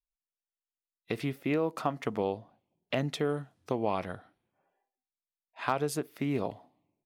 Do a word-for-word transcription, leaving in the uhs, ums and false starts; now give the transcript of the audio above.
If you feel comfortable, enter the water. How does it feel?